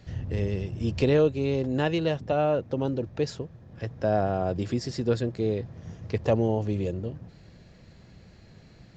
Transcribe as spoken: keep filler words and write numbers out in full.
Eh, y creo que nadie le está tomando el peso a esta difícil situación que, que estamos viviendo.